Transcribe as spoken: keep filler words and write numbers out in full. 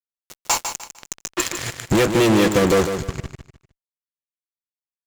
Нет, мне некогда.